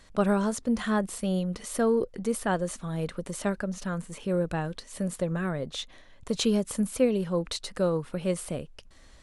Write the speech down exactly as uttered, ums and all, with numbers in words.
but her husband had seemed so dissatisfied with the circumstances hereabout since their marriage that she had sincerely hoped to go for his sake.